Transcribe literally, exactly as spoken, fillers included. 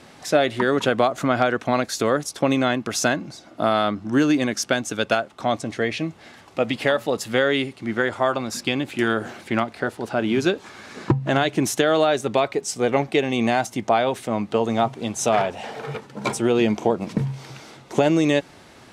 Side here, which I bought from my hydroponics store, it's twenty-nine percent. Um, really inexpensive at that concentration, but be careful. It's very, it can be very hard on the skin if you're if you're not careful with how to use it. And I can sterilize the bucket so they don't get any nasty biofilm building up inside. It's really important. Cleanliness.